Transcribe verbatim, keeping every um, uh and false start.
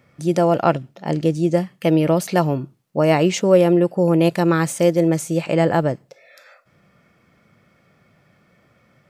الجديدة والأرض الجديدة كميراث لهم، ويعيشوا ويملكوا هناك مع السيد المسيح إلى الأبد.